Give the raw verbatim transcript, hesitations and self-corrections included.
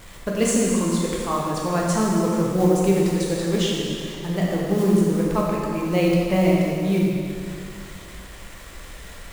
But listen, conscript fathers, while I tell you what reward was given to this rhetorician, and let the wounds of the Republic be laid bare in you.